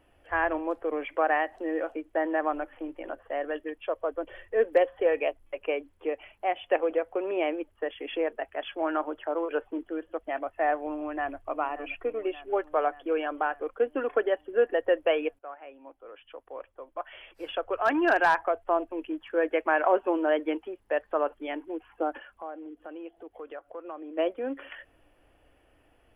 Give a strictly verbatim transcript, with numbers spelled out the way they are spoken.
három motoros barátnő, akik benne vannak szintén a szervező csapatban, ők beszélgettek egy este, hogy akkor milyen vicces és érdekes volna, hogyha rózsaszín tűzszoknyába felvonulnának a város körül, és volt valaki olyan bátor közülük, hogy ezt az ötletet beírta a helyi motoros csoportokba. És akkor annyian rákattantunk így hölgyek, már azonnal egy ilyen tíz perc alatt ilyen húsz-harmincan írtuk, hogy akkor na mi megyünk.